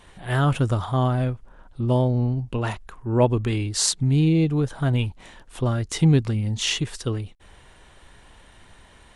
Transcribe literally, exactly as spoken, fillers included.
Out of the hive, long black robber bees, smeared with honey, fly timidly and shiftily.